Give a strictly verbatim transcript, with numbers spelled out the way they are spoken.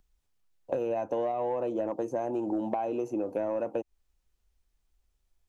eh, a toda hora y ya no pensaba en ningún baile, sino que ahora pensaba